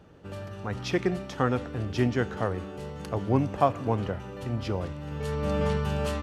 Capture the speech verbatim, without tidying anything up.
My chicken, turnip and ginger curry, a one-pot wonder. Enjoy.